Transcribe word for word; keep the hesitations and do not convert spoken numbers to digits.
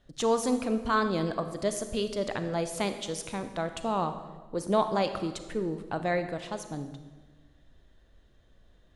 The chosen companion of the dissipated and licentious Count d'Artois was not likely to prove a very good husband.